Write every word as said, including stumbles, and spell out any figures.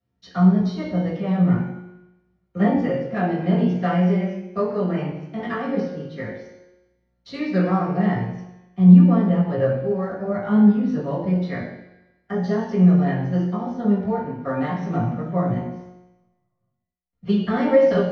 On the tip of the camera. Lenses come in many sizes, focal lengths, and iris features. Choose the wrong lens, and you wind up with a poor or unusable picture. Adjusting the lens is also important for maximum performance. The iris